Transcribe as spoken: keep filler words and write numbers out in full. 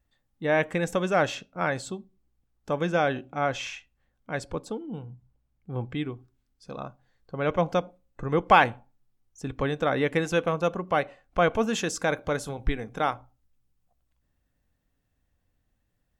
E aí a criança talvez ache, ah, isso talvez ache, ah, isso pode ser um vampiro, sei lá. Então é melhor perguntar pro meu pai se ele pode entrar. E a criança vai perguntar pro pai, pai, eu posso deixar esse cara que parece um vampiro entrar?